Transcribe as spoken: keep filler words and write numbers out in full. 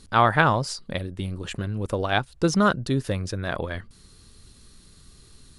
Our house, added the Englishman with a laugh, does not do things in that way.